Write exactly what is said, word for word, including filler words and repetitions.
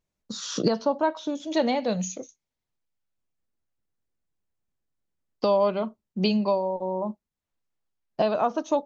Su- ya toprak su yutunca neye dönüşür? Doğru. Bingo. Evet, aslında çok